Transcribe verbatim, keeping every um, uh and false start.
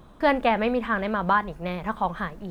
เพื่อนแกไม่มีทางได้มาบ้านอีกแน่ถ้าของหายอีก